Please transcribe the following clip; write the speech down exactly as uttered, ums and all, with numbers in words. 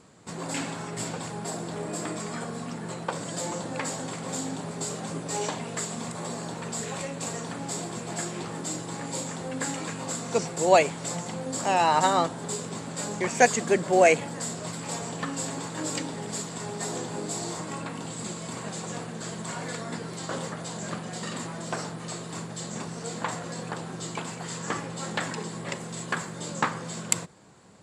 Good boy. Uh-huh. You're such a good boy.